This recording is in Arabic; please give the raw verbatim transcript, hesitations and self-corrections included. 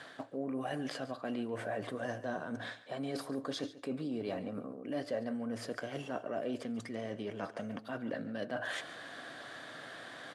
تقول هل سبق لي وفعلت هذا أم يعني يدخلك شك كبير، يعني لا تعلم نفسك هل رأيت مثل هذه اللقطة من قبل أم ماذا.